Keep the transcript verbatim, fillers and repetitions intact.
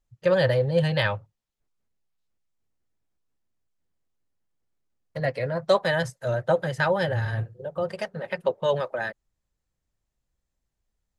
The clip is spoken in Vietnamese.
Cái vấn đề đây nó như thế nào? Hay là kiểu nó tốt hay nó ờ, tốt hay xấu, hay là nó có cái cách là khắc phục không, hoặc là